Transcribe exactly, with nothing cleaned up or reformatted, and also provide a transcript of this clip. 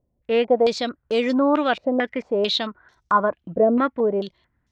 ഏകദേശം എഴുന്നൂറ് വർഷങ്ങൾക്ക് ശേഷം അവർ ബ്രഹ്മപൂരിൽ